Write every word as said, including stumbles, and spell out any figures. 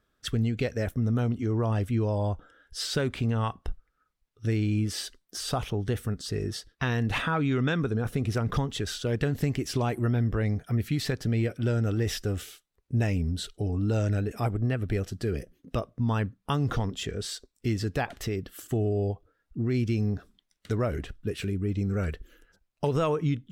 When you get there, from the moment you arrive, you are soaking up these subtle differences, and how you remember them, I think, is unconscious. So I don't think it's like remembering. I mean, if you said to me, learn a list of names or learn a li- I would never be able to do it. But my unconscious is adapted for reading the road, literally reading the road. Although you